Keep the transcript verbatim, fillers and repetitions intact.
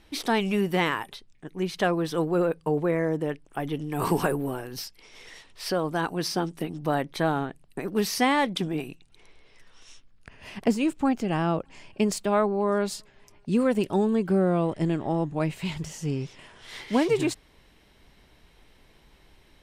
At least I knew that. At least I was aware, aware that I didn't know who I was. So that was something, but uh, it was sad to me. As you've pointed out, in Star Wars, you were the only girl in an all-boy fantasy. When did you...